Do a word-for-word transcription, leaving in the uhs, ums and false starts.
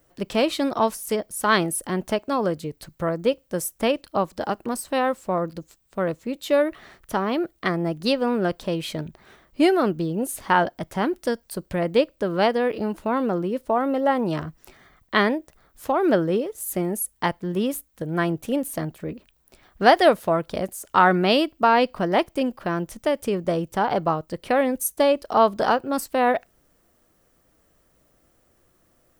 application of science and technology to predict the state of the atmosphere for, the, for a future time and a given location. Human beings have attempted to predict the weather informally for millennia, and formally since at least the nineteenth century. Weather forecasts are made by collecting quantitative data about the current state of the atmosphere